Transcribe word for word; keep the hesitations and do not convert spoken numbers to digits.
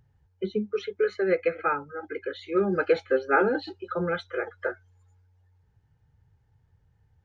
És impossible saber què fa una aplicació amb aquestes dades i com les tracta.